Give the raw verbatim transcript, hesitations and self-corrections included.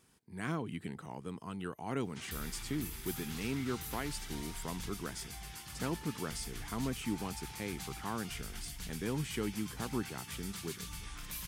Now you can call them on your auto insurance too with the Name Your Price tool from Progressive. Tell Progressive how much you want to pay for car insurance, and they'll show you coverage options with it.